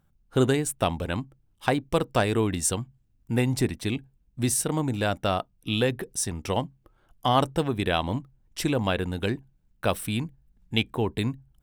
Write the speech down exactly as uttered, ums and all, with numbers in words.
ഹൃദയസ്തംഭനം, hyperthyroidism, നെഞ്ചെരിച്ചിൽ, വിശ്രമമില്ലാത്ത leg syndrome, ആർത്തവവിരാമം, ചില മരുന്നുകൾ, caffeine, nicotine